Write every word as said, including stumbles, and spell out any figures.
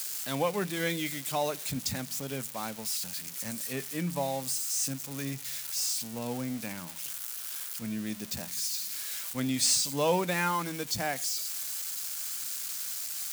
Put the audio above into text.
And what we're doing, you could call it contemplative Bible study. And it involves simply slowing down when you read the text. When you slow down in the text,